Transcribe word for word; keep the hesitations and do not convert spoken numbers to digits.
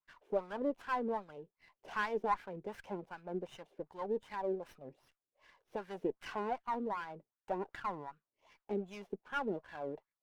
For a limited time only, Ty is offering discounts on memberships for Global Chatter listeners. So visit ty online dot com and use the promo code